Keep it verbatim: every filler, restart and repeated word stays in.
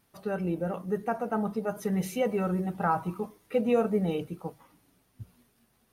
software libero dettata da motivazioni sia di ordine pratico che di ordine etico.